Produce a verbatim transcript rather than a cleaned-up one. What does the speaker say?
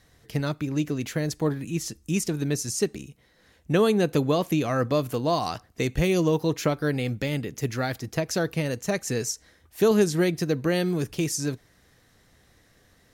cannot be legally transported east, east of the Mississippi. Knowing that the wealthy are above the law, they pay a local trucker named Bandit to drive to Texarkana, Texas, fill his rig to the brim with cases of